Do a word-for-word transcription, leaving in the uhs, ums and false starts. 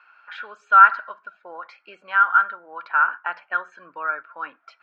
The actual site of the fort is now underwater at Elsinboro Point.